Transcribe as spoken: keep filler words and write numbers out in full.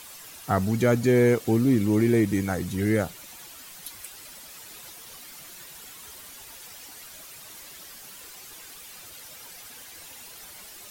Àbújá jẹ́ olú ìlú orílẹ̀-èdè Nàìjíríà.